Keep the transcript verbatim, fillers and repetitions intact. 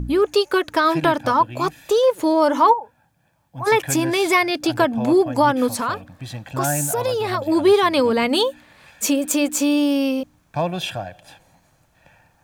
यो ticket counter त कति फोहोर हौ। मलाई चेन्नई जाने टिकट बुक गर्नु छ, कसरी यहाँ उभिरहने होला नि? छि छि छि।